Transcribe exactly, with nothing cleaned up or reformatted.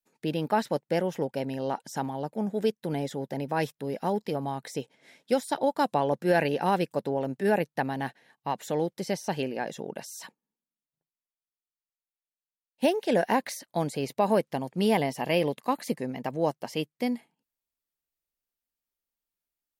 Pidin kasvot peruslukemilla samalla kun huvittuneisuuteni vaihtui autiomaaksi, jossa okapallo pyörii aavikkotuolen pyörittämänä absoluuttisessa hiljaisuudessa. Henkilö X on siis pahoittanut mielensä reilut kaksikymmentä vuotta sitten